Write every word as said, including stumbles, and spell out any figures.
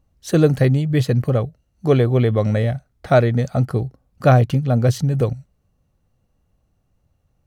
सोलोंथायनि बेसेनफोराव गले-गले बांनाया थारैनो आंखौ गाहायथिं लांगासिनो दं।